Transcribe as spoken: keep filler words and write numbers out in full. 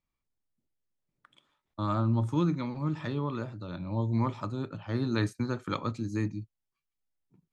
آه، المفروض الجمهور الحقيقي هو اللي يحضر، يعني هو الجمهور الحضي- الحقيقي اللي هيسندك في الأوقات اللي زي دي.